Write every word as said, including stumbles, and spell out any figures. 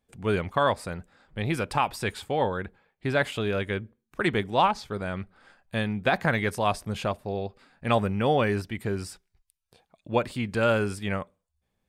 William Karlsson. I mean, he's a top six forward. He's actually like a pretty big loss for them. And that kind of gets lost in the shuffle and all the noise because what he does, you know,